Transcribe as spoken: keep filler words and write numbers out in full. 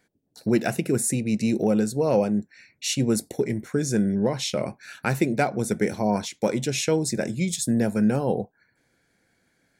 with, I think it was C B D oil as well, and she was put in prison in Russia. I think that was a bit harsh, but it just shows you that you just never know.